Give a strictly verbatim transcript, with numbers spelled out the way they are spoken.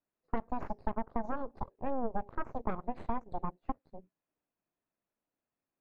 C'était ce qui représente une des principales richesses de la Turquie.